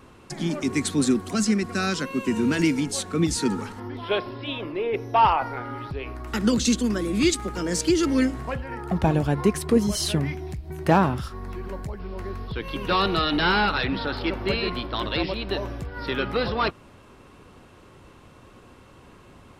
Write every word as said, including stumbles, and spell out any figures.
Qui est exposé au troisième étage, à côté de Malevitch, comme il se doit. Ceci n'est pas un musée. Ah, donc si je trouve Malevitch, pour Kandinsky, je brûle. On parlera d'exposition, d'art. Ce qui donne un art à une société, dit André Gide, c'est le besoin...